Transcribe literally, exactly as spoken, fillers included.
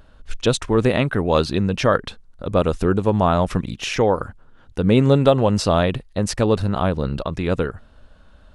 just where the anchor was in the chart, about a third of a mile from each shore, the mainland on one side and Skeleton Island on the other.